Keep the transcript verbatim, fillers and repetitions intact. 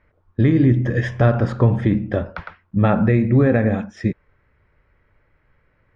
Lilith è stata sconfitta, ma dei due ragazzi